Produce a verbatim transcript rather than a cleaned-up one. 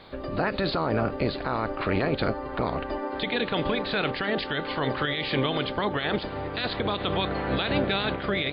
That designer is our Creator God. To get a complete set of transcripts from Creation Moments programs, ask about the book Letting God Create